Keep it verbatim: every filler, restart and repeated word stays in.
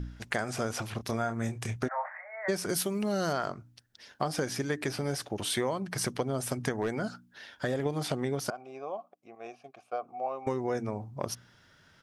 Cansa desafortunadamente, pero sí, es, es una, vamos a decirle que es una excursión que se pone bastante buena. Hay algunos amigos han ido y me dicen que está muy, muy bueno. O sea,